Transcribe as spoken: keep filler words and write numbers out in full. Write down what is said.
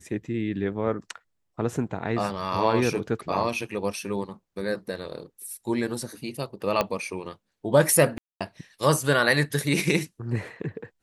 سيتي، ليفر. خلاص انت عايز انا تغير عاشق وتطلع. عاشق لبرشلونة بجد. انا في كل نسخ فيفا كنت بلعب برشلونة وبكسب بيها غصب عن عين التخيل.